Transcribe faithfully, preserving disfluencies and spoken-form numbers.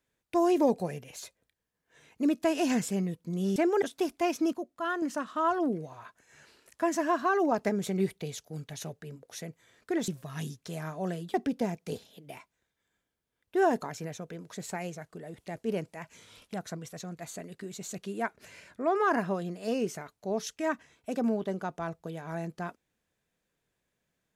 Toivooko edes? Nimittäin eihän se nyt niin. Semmoinen, jos tehtäisiin niin kuin kansa haluaa. Kansahan haluaa tämmöisen yhteiskuntasopimuksen. Kyllä se vaikeaa ole ja pitää tehdä. Työaikaa siinä sopimuksessa ei saa kyllä yhtään pidentää jaksamista, se on tässä nykyisessäkin. Ja lomarahoihin ei saa koskea, eikä muutenkaan palkkoja alentaa.